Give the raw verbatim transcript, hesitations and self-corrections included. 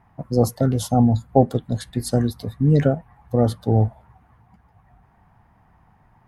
застали самых опытных специалистов мира врасплох.